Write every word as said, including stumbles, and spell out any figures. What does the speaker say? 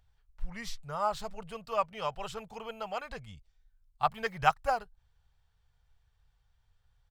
Police না আসা পর্যন্ত আপনি অপারেশন করবেন না মানেটা কি? আপনি নাকি ডাক্তার?